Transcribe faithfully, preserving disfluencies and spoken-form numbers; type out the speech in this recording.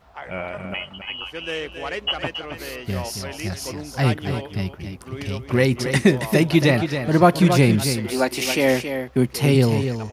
Uh, yes, yes, yes. I agree, I agree, I agree. Okay, great. Thank you, Dan. What about you, James? Would you like to share your tale